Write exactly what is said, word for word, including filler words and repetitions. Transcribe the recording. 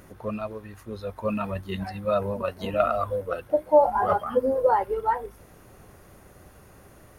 kuko nabo bifuza ko na bagenzi babo bagira aho baba